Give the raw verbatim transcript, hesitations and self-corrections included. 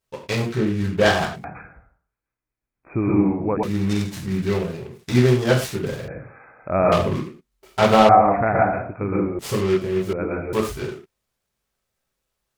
anchor you back to what you need to be doing. Even yesterday, um, I got off track because of some of the things that I listed.